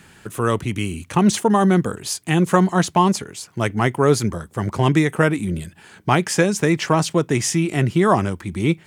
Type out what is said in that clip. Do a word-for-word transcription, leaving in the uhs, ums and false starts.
for O P B comes from our members and from our sponsors, like Mike Rosenberg from Columbia Credit Union. Mike says they trust what they see and hear on O P B,